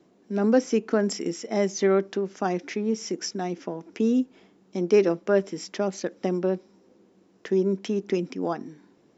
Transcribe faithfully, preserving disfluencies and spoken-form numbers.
Number sequence is S zero two five three six nine four P and date of birth is twelve September twenty twenty-one.